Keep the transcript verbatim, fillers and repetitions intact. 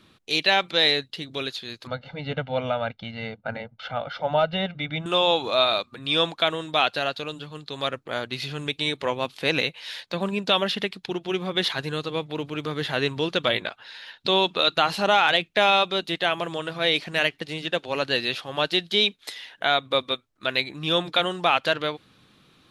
এটা বে- ঠিক বলেছো যে তোমাকে আমি যেটা বললাম আর কি, যে মানে স- সমাজের বিভিন্ন নিয়ম কানুন বা আচার আচরণ যখন তোমার ডিসিশন মেকিং এ প্রভাব ফেলে, তখন কিন্তু আমরা সেটাকে পুরোপুরিভাবে স্বাধীনতা বা পুরোপুরিভাবে স্বাধীন বলতে পারি না। তো আহ, তাছাড়া আরেকটা ব- যেটা আমার মনে হয় এখানে আরেকটা জিনিস যেটা বলা যায় যে সমাজের যেই আহ, বা- বা- মানে নিয়ম কানুন বা আচার